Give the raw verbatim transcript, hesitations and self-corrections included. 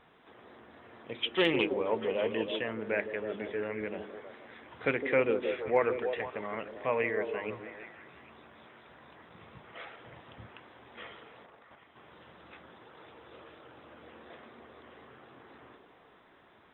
extremely well, but I did sand the back of it because I'm going to put a coat of water protectant on it, polyurethane.